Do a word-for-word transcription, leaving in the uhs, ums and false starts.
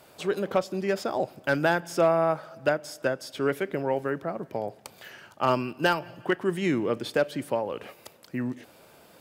He's written a custom D S L, and that's, uh, that's, that's terrific, and we're all very proud of Paul. Um, now, quick review of the steps he followed. He